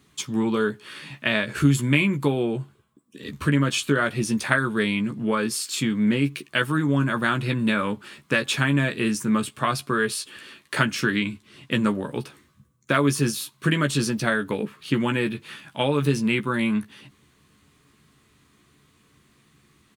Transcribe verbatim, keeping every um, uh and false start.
ruler, uh, whose main goal pretty much throughout his entire reign was to make everyone around him know that China is the most prosperous country in the world. That was his pretty much his entire goal. He wanted all of his neighboring